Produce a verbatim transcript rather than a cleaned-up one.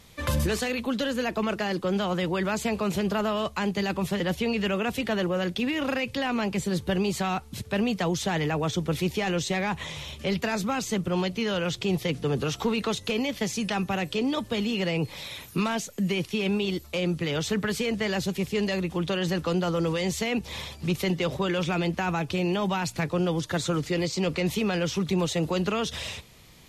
Los agricultores de la comarca del Condado de Huelva se han concentrado ante la Confederación Hidrográfica del Guadalquivir. Reclaman que se les permisa, permita usar el agua superficial o se haga el trasvase prometido de los quince hectómetros cúbicos que necesitan para que no peligren más de cien mil empleos. El presidente de la Asociación de Agricultores del Condado Nubense, Vicente Ojuelos, lamentaba que no basta con no buscar soluciones, sino que encima en los últimos encuentros